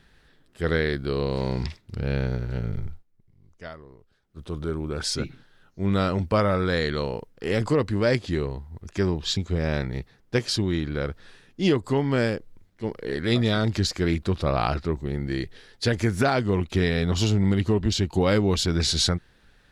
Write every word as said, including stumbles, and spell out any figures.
credo, eh, caro dottor De Rudas, sì. Una, un parallelo, è ancora più vecchio, credo cinque anni, Tex Willer. Io come, come e lei ne ha anche scritto, tra l'altro, quindi c'è anche Zagor che non so se non mi ricordo più se è coevo o se è del sessanta,